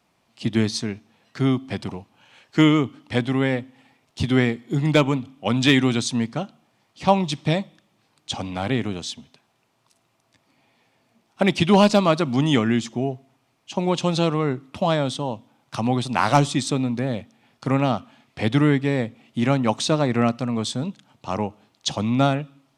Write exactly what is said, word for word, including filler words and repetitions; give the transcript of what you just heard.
기도했을 그 베드로, 그 베드로의 기도의 응답은 언제 이루어졌습니까? 형 집행 전날에 이루어졌습니다. 아니, 기도하자마자 문이 열리고 천국의 천사를 통하여서 감옥에서 나갈 수 있었는데, 그러나 베드로에게 이런 역사가 일어났다는 것은 바로 전날